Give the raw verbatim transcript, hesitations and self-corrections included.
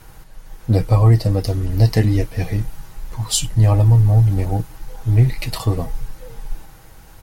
La parole est à Madame Nathalie Appéré, pour soutenir l'amendement numéro mille quatre-vingts.